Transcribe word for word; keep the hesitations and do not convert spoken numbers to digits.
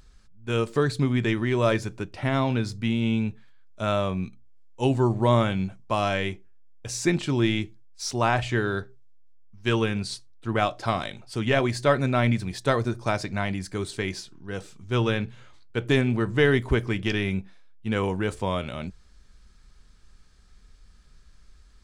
the first movie, they realize that the town is being um, overrun by essentially slasher villains throughout time. So yeah, we start in the nineties and we start with the classic nineties Ghostface riff villain, but then we're very quickly getting, you know, a riff on on